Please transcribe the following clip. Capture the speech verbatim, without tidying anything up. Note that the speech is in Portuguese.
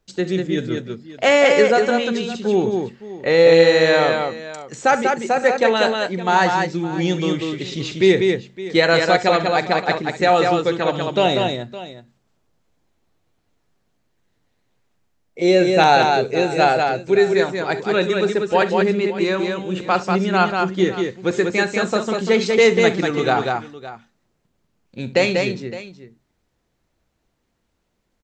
ter vivido. É, exatamente, tipo, é, sabe, sabe, sabe aquela imagem do Windows X P, que era só aquela, aquela, aquela, aquele céu azul com aquela montanha? Exato, exato. Por exemplo, aquilo ali você pode remeter um espaço liminar, porque você tem a sensação que já esteve naquele lugar. Entende?